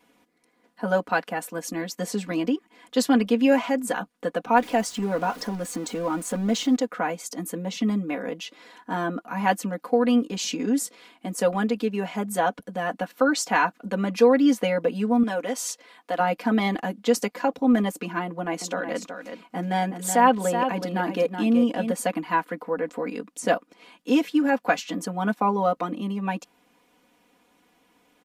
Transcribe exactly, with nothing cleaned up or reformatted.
Hello, podcast listeners. This is Randy. Just want to give you a heads up that the podcast you are about to listen to on submission to Christ and submission in marriage, um, I had some recording issues, and so I wanted to give you a heads up that the first half, the majority is there, but you will notice that I come in uh, just a couple minutes behind when I started. When I started. And then, and then sadly, sadly, I did not I get did not any get of any... the second half recorded for you. So if you have questions and want to follow up on any of my